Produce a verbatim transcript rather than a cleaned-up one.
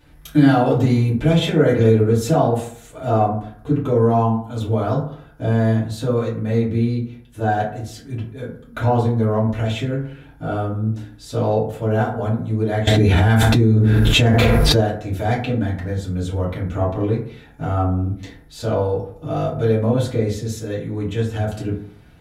Now, the pressure regulator itself um, could go wrong as well. Uh, so it may be that it's uh, causing the wrong pressure. Um, so for that one, you would actually have to check that the vacuum mechanism is working properly. Um, so, uh, but in most cases, uh, you would just have to